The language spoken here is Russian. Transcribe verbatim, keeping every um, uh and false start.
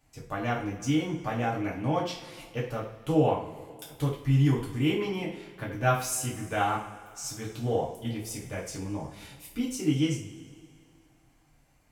Полярный день, полярная ночь – это то, тот период времени, когда всегда светло или всегда темно. В Питере есть